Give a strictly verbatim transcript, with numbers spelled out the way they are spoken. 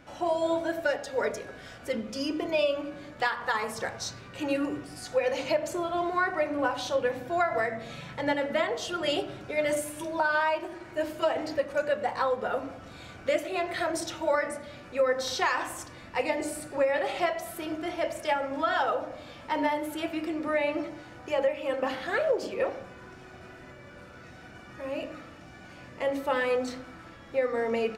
pull the foot towards you. So deepening that thigh stretch. Can you square the hips a little more, bring the left shoulder forward, and then eventually you're gonna slide the foot into the crook of the elbow. This hand comes towards your chest. Again, square the hips, sink the hips down low, and then see if you can bring the other hand behind you, right? And find your mermaid